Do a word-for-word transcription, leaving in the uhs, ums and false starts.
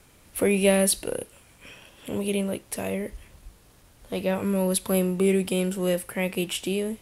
for you guys, but I'm getting like tired. Like I'm always playing video games with Crank H D,